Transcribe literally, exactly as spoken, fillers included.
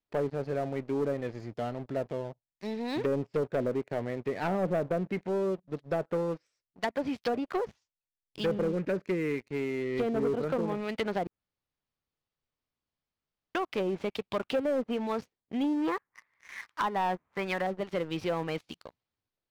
paisas era muy dura y necesitaban un plato uh-huh. denso calóricamente. Ah, o sea, dan tipo datos... ¿Datos históricos? De y... preguntas que... Que, que nosotros que comúnmente nos haríamos. Lo que dice que ¿por qué le decimos niña a las señoras del servicio doméstico?